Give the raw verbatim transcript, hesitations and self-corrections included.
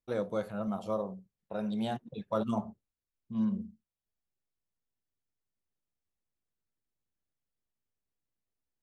o puede generar mayor rendimiento y cuál no. Mm.